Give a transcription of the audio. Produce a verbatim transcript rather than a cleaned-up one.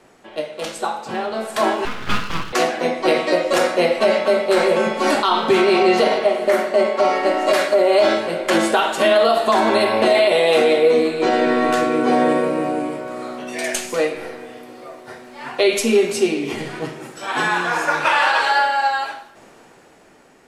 Stop telephone. I'm busy. Stop telephoning me. Wait. A T and T.